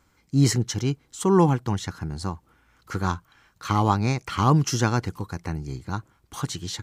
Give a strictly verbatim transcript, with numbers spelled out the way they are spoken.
이승철이 솔로 활동을 시작하면서 그가 가왕의 다음 주자가 될 것 같다는 얘기가 퍼지기 시작합니다.